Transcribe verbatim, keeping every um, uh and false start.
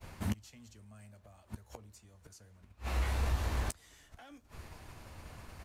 you changed your mind about the quality of the ceremony? Um,